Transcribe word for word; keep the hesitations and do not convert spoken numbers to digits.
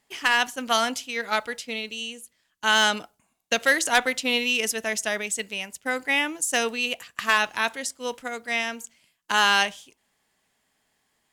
have some volunteer opportunities. Um, the first opportunity is with our Starbase Advanced program. So we have after-school programs, uh,